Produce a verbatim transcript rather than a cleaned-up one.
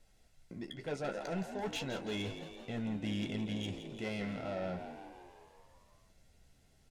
Because uh, unfortunately, in the indie game, uh,